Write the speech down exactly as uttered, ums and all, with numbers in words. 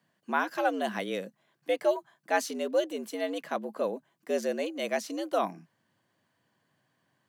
मा खालामनो हायो बेखौ गासिनोबो दिन्थिनायनि खाबुखौ गोजोनै नेगासिनो दं।